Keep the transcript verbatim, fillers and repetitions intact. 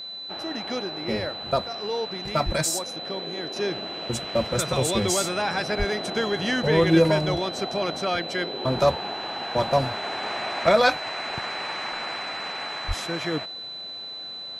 Pretty good in the air. That'll all be needed for what's to come here too. I wonder whether that has anything to do with you being a defender once upon a time, Jim. Mantap. Potong. Ayolah. Sergio.